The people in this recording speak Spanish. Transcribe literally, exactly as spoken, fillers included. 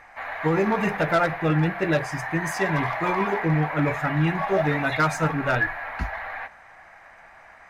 Podemos destacar actualmente la existencia en el pueblo como alojamiento de una casa rural.